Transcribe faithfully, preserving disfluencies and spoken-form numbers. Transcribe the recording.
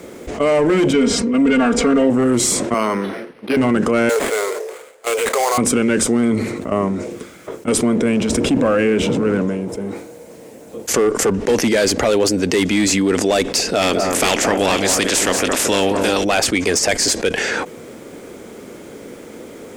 Uh, really just limiting our turnovers, um, getting on the glass, and uh, just going on to the next win. Um, that's one thing. Just to keep our edge is really the main thing. For for both of you guys, it probably wasn't the debuts you would have liked. Um, foul trouble, obviously, disrupted the flow uh, last week against Texas, but